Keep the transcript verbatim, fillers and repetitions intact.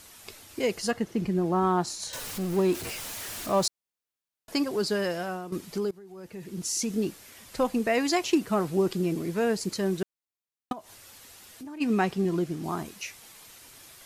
Yeah, because I could think in the last week, I, was, I think it was a um, delivery worker in Sydney talking about, he was actually kind of working in reverse in terms of not, not even making a living wage.